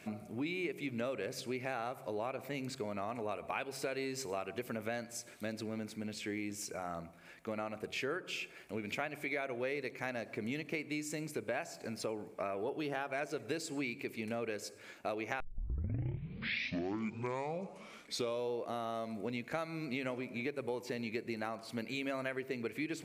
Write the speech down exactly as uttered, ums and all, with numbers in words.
We, if you've noticed, we have a lot of things going on, a lot of Bible studies, a lot of different events, men's and women's ministries um, going on at the church. And we've been trying to figure out a way to kind of communicate these things the best. And so uh, what we have as of this week, if you noticed, uh, we have right now. So um, when you come, you know, we, you get the bulletin, you get the announcement, email and everything. But if you just